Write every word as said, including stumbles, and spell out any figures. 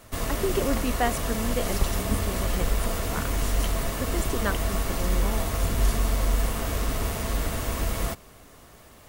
I think it would be best for me to enter looking ahead for class, but this did not consider at all.